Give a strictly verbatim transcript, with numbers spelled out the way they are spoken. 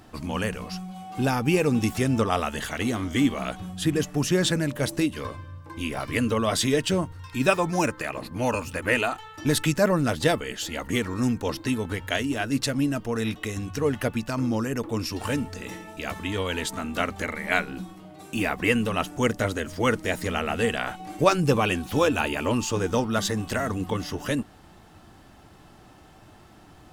Los moleros la vieron diciéndola la dejarían viva si les pusiese en el castillo, y habiéndolo así hecho, y dado muerte a los moros de vela, les quitaron las llaves y abrieron un postigo que caía a dicha mina por el que entró el capitán molero con su gente, y abrió el estandarte real. Y abriendo las puertas del fuerte hacia la ladera, Juan de Valenzuela y Alonso de Doblas entraron con su gente.